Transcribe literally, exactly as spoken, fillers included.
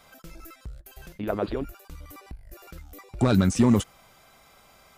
¿Y la mansión? ¿Cuál mansión?